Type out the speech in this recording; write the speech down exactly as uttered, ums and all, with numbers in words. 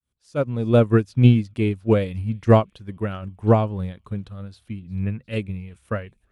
Suddenly Leverett's knees gave way, and he dropped to the ground, groveling at Quintana's feet in an agony of fright.